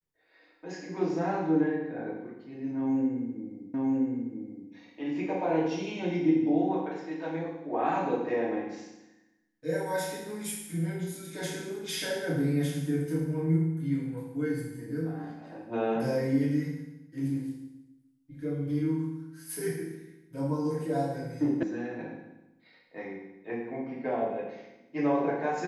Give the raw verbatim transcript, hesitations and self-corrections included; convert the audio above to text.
Mas que gozado, né, cara, porque ele não não ele fica paradinho ali de boa, parece que ele tá meio acuado até, mas É, eu acho que ele não, enx- primeiro de tudo, que eu acho que ele não enxerga bem, acho que ele deve ter alguma miopia, alguma coisa, entendeu? ah, aham. Daí ele, ele fica meio, dá uma loqueada nele. Pois é, é é complicado, né. E na outra casa